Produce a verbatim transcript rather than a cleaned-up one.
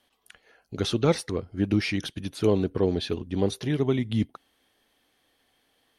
Государства, ведущие экспедиционный промысел, демонстрировали гибкость.